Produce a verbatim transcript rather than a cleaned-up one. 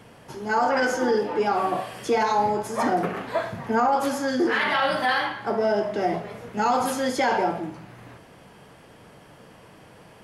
然后这个是表加支撑，然后这是啊不对，然后这是下表皮。